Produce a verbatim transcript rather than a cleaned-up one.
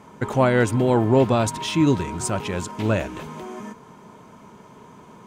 requires more robust shielding such as lead.